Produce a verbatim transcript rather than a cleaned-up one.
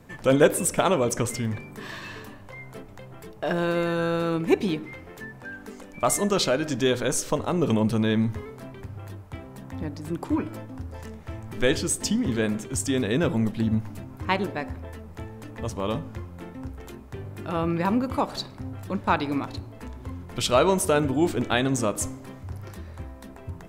Dein letztes Karnevalskostüm? Ähm, Hippie. Was unterscheidet die D F S von anderen Unternehmen? Ja, die sind cool. Welches Team-Event ist dir in Erinnerung geblieben? Heidelberg. Was war da? Ähm, wir haben gekocht und Party gemacht. Beschreibe uns deinen Beruf in einem Satz.